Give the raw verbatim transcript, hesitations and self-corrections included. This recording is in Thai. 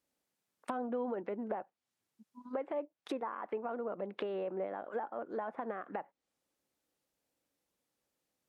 ฟังดูเหมือนเป็นแบบ ไม่ใช่กีฬาจริง ฟังดูแบบเป็นเกมเลย แล้ว แล้ว แล้วชนะแบบ